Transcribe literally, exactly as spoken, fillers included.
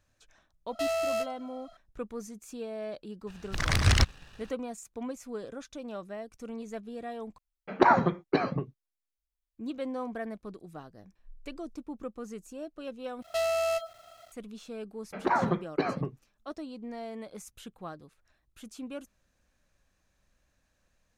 opis problemu, propozycje jego wdrożenia. Natomiast pomysły roszczeniowe, które nie zawierają nie będą brane pod uwagę. Tego typu propozycje pojawiają się w serwisie Głos Przedsiębiorcy. Oto jeden z przykładów. Przedsiębiorcy